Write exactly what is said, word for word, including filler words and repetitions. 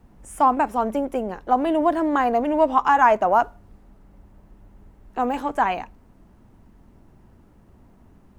ซ้อมแบบซ้อมจริงๆอะเราไม่รู้ว่าทำไมนะไม่รู้ว่าเพราะอะไรแต่ว่าเราไม่เข้าใจอะ